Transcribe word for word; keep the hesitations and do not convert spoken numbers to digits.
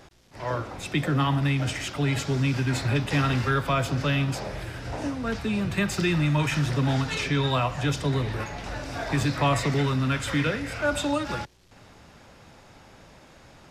Our speaker nominee, Mister Scalise, will need to do some head counting, verify some things, and let the intensity and the emotions of the moment chill out just a little bit. Is it possible in the next few days? Absolutely.